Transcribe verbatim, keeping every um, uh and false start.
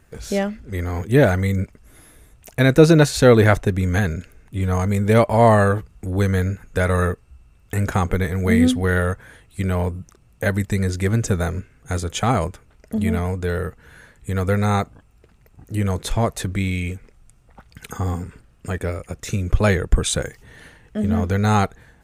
Yeah. You know, yeah, I mean, and it doesn't necessarily have to be men. You know, I mean, there are women that are incompetent in ways mm-hmm. where, you know, everything is given to them as a child. Mm-hmm. You know, they're, you know, they're not, you know, taught to be um, like a, a team player per se. Mm-hmm. You know, they're not